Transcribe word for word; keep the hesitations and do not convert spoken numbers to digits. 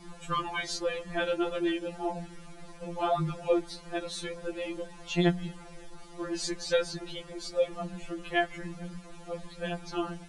Runaway slave had another name at home, and while in the woods had assumed the name of Champion, for his success in keeping slave hunters from capturing him up to that time.